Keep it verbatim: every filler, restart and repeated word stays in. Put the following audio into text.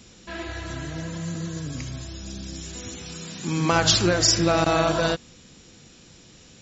Much less love.